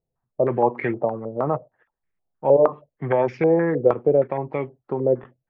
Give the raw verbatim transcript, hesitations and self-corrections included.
मतलब बहुत खेलता हूँ मैं, है ना? और वैसे घर पे रहता हूँ तब तो मैं